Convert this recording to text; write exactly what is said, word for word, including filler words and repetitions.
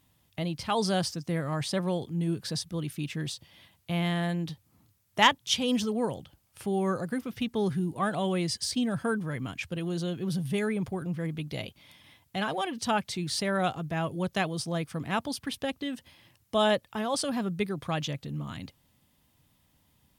And he tells us that there are several new accessibility features, and that changed the world for a group of people who aren't always seen or heard very much. But it was a it was a very important, very big day. And I wanted to talk to Sarah about what that was like from Apple's perspective, but I also have a bigger project in mind.